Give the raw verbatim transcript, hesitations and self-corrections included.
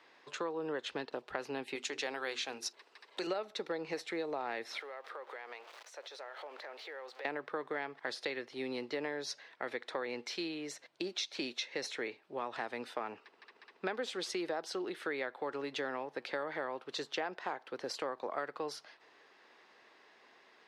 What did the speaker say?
cultural enrichment of present and future generations. We love to bring history alive through our programming, such as our Hometown Heroes banner program, our State of the Union dinners, our Victorian teas. Each teach history while having fun. Members receive absolutely free our quarterly journal, the Carrow Herald, which is jam-packed with historical articles,